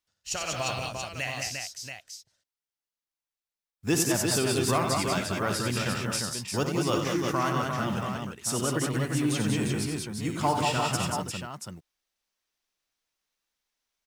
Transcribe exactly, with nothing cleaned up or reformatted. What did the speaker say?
Shana Bob, next, next, next. This episode is brought to you by Progressive Insurance. Whether you love true crime or comedy, celebrity interviews or news, you call the shots on